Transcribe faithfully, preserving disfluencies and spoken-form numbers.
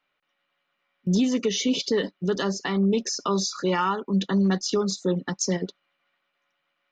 Diese Geschichte wird als ein Mix aus Real- und Animationsfilm erzählt.